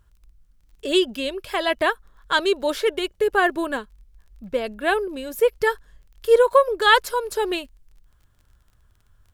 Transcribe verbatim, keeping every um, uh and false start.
এই গেম খেলাটা আমি বসে দেখতে পারব না। ব্যাকগ্রাউন্ড মিউজিকটা কিরকম গা ছমছমে!